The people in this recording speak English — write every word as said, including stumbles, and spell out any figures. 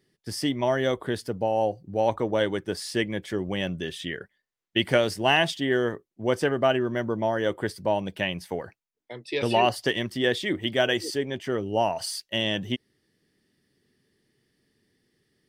to see Mario Cristobal walk away with a signature win this year. Because last year, what's everybody remember Mario Cristobal and the Canes for? M T S U. The loss to M T S U. He got a signature loss, and he